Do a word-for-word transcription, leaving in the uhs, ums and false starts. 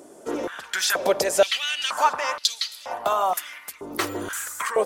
Tushapoteza wana kwa betu. Uh, crew